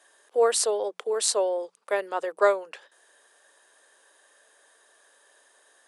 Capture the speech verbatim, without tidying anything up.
Poor soul, poor soul, grandmother groaned.